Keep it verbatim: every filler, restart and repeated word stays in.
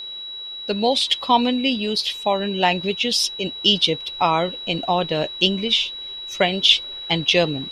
The most commonly used foreign languages in Egypt are, in order, English, French, and German.